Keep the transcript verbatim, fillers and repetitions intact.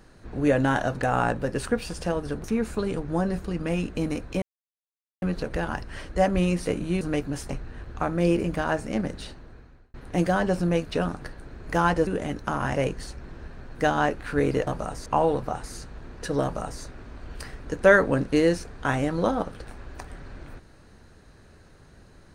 we are not of God. But the scriptures tell us that we're fearfully and wonderfully made in the image of God. That means that you make mistakes are made in God's image. And God doesn't make junk. God does you and I face. God created of us, all of us, to love us. The third one is I am loved.